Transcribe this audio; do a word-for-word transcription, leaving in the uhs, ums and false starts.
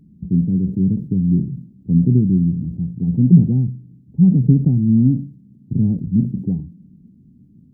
ถึงใจจะซื้อรถยนต์อยู่ผมก็ดูดูอยู่นะครับหลายคนก็บอกว่าถ้าจะซื้อตอนนี้รออีกนิดดีกว่า